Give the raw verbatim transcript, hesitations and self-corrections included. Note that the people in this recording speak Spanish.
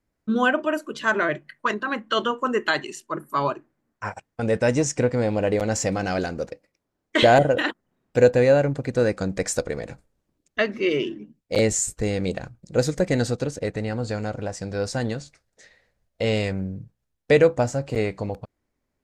Muero por escucharlo. A ver, cuéntame todo con detalles, por favor. Ah, con detalles creo que me demoraría una semana hablándote. Dar, pero te voy a dar un poquito de contexto primero. Ok. Este, mira, resulta que nosotros eh, teníamos ya una relación de dos años, em, pero pasa que como